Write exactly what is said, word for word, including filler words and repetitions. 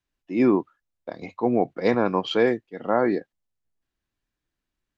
tío, tan es como pena, no sé, qué rabia.